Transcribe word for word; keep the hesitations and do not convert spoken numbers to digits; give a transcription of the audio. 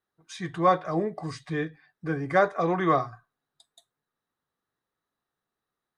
situat a un coster dedicat a l'olivar.